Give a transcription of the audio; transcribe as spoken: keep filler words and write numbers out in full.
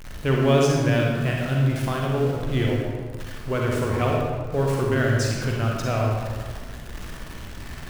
There was in them an undefinable appeal, whether for help or forbearance he could not tell.